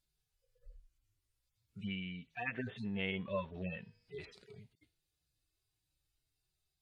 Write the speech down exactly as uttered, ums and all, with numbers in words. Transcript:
the address and name of Lynn, basically.